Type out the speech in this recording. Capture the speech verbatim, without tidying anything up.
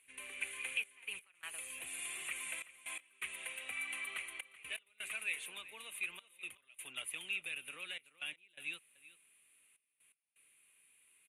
Estar informado. ¿Qué tal? Buenas tardes. Un acuerdo firmado hoy por la Fundación Iberdrola España y la diócesis